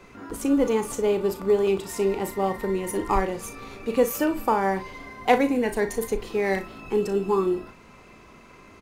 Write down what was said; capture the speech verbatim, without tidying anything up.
Seeing the dance today was really interesting as well for me as an artist, because so far everything that's artistic here in Dunhuang